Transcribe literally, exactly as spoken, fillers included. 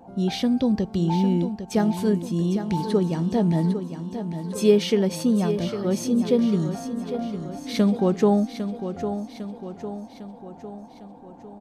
以生动的比喻将自己比作羊的门，揭示了信仰的核心真理。生活中，生活中，生活中，生活中，生活中。